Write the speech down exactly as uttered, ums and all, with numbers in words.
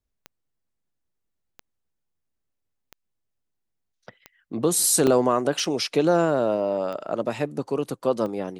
بص، لو ما عندكش مشكلة، أنا بحب كرة القدم يعني.